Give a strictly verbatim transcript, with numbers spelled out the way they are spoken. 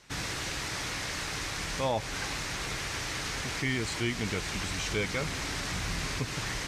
So. Okay, es regnet jetzt ein bisschen stärker.